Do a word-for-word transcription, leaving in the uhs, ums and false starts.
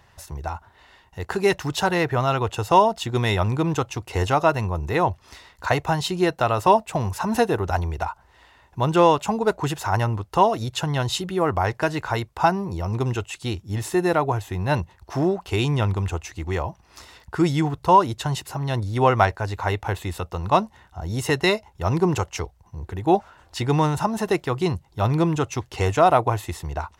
있습니다. 크게 두 차례의 변화를 거쳐서 지금의 연금저축 계좌가 된 건데요. 가입한 시기에 따라서 총 삼 세대로 나뉩니다. 먼저 천구백구십사 년부터 이천 년 십이월 말까지 가입한 연금저축이 일 세대라고 할 수 있는 구개인연금저축이고요. 그 이후부터 이천십삼 년 이월 말까지 가입할 수 있었던 건 이 세대 연금저축, 그리고 지금은 삼 세대 격인 연금저축 계좌라고 할 수 있습니다.